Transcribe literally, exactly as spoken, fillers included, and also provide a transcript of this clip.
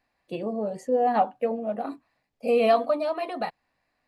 kiểu hồi xưa học chung rồi đó. Thì ông có nhớ mấy đứa bạn